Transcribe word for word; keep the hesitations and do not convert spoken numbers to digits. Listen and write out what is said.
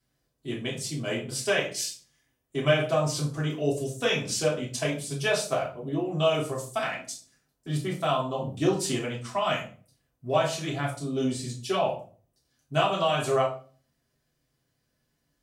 It admits he made mistakes. He may have done some pretty awful things. Certainly tapes suggest that, but we all know for a fact that he's been found not guilty of any crime. Why should he have to lose his job? Now the knives are up.